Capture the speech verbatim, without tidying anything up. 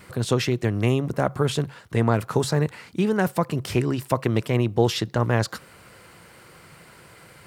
can associate their name with that person. They might have co-signed it. Even that fucking Kayleigh fucking McEnany bullshit dumbass